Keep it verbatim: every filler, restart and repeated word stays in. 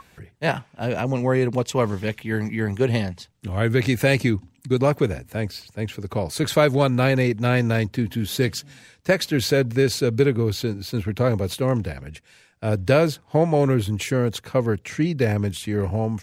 Yeah, I, I wouldn't worry whatsoever, Vic. You're you're in good hands. All right, Vicki, thank you. Good luck with that. Thanks. Thanks for the call. six five one, nine eight nine, nine two two six. Texter said this a bit ago, since, since we're talking about storm damage. Uh, does homeowners insurance cover tree damage to your home